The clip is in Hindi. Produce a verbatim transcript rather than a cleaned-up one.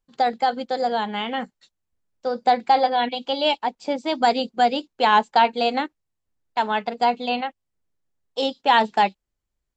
तड़का भी तो लगाना है ना। तो तड़का लगाने के लिए अच्छे से बारीक बारीक प्याज काट लेना, टमाटर काट लेना। एक प्याज काट,